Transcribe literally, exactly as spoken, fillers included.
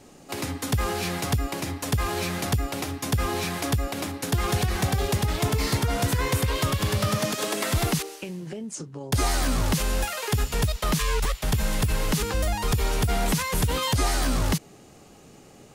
Invincible.